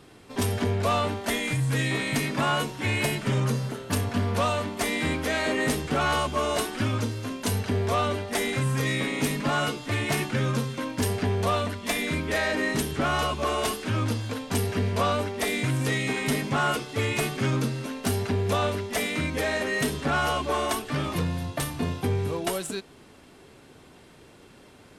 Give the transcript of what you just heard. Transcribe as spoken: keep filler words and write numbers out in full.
Monkey see, monkey do. Monkey get in trouble too. Monkey see, monkey do. Monkey get in trouble too. Monkey see, monkey do. Monkey get in trouble too. Or was it?